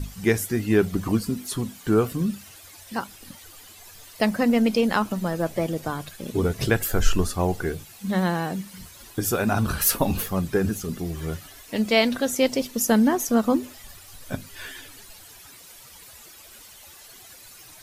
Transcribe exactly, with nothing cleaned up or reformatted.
Gäste hier begrüßen zu dürfen. Ja. Dann können wir mit denen auch nochmal über Bällebad reden. Oder Klettverschluss Hauke. Ja. Das ist ein anderer Song von Dennis und Uwe. Und der interessiert dich besonders? Warum?